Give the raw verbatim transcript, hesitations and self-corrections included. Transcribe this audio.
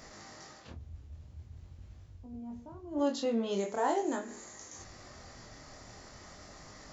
у меня самый лучший в мире правильно